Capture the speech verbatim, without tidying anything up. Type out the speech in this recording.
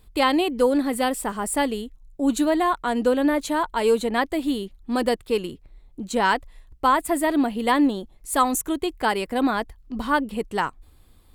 त्याने दोन हजार सहा साली उज्ज्वला आंदोलनाच्या आयोजनातही मदत केली, ज्यात पाच हजार महिलांनी सांस्कृतिक कार्यक्रमात भाग घेतला.